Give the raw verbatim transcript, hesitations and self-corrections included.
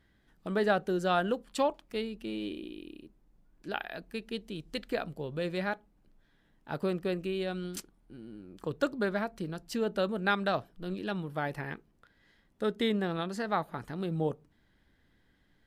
Còn bây giờ từ giờ lúc chốt cái cái lại cái cái tỷ tiết kiệm của bê vê hát, à quên quên cái um, cổ tức bê vê hát thì nó chưa tới một năm đâu, tôi nghĩ là một vài tháng. Tôi tin rằng nó sẽ vào khoảng tháng mười một.